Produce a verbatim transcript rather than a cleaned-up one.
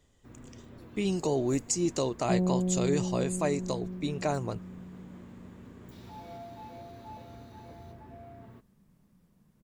邊個會知道大角咀海輝道邊間運